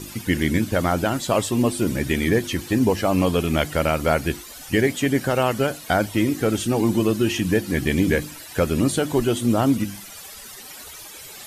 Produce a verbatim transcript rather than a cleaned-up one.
birliğinin temelden sarsılması nedeniyle çiftin boşanmalarına karar verdi. Gerekçeli kararda erkeğin karısına uyguladığı şiddet nedeniyle kadınınsa kocasından